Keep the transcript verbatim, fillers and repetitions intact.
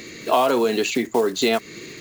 auto industry, for example,